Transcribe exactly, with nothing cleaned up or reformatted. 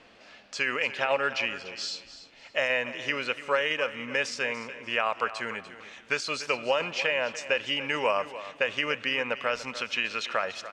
to encounter Jesus, and he was afraid of missing the opportunity. This was the one chance that he knew of that he would be in the presence of Jesus Christ.